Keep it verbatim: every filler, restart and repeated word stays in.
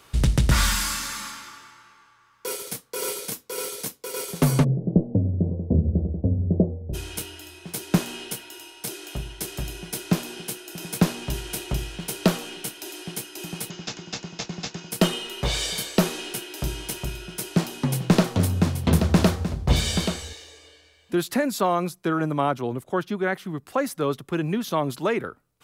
There's ten songs that are in the module, and of course you can actually replace those to put in new songs later.